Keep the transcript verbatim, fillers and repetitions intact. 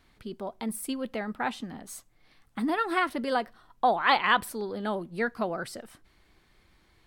people and see what their impression is. And they don't have to be like, oh, I absolutely know you're coercive.